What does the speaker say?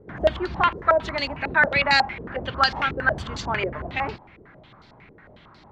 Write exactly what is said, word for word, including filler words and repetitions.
So if you pop squats, you're going to get the heart rate up, get the blood pumping. Let's do twenty of them, okay?